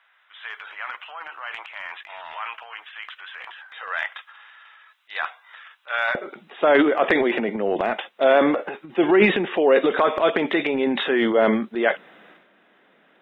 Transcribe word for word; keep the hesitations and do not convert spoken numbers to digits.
said that the unemployment rate in Cairns is one point six percent. Correct. Yeah. Uh, so I think we can ignore that. Um, the reason for it, look, I've, I've been digging into um, the